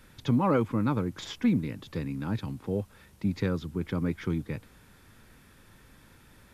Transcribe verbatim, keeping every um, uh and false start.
Tomorrow for another extremely entertaining night on four, details of which I'll make sure you get.